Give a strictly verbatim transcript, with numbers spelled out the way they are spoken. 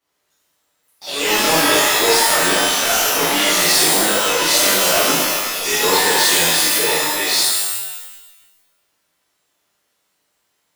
de dos versiones diferentes.